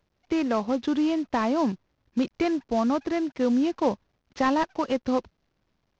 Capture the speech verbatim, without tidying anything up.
ᱛᱮ ᱞᱚᱦᱚᱡᱩᱨᱤᱭᱮᱱ ᱛᱟᱭᱚᱢ ᱢᱤᱫᱴᱟᱝ ᱯᱚᱱᱚᱛ ᱨᱮᱱ ᱠᱟᱹᱢᱤᱭᱟᱹ ᱠᱚ ᱪᱟᱞᱟᱜ ᱠᱚ ᱮᱛᱚᱦᱚᱵ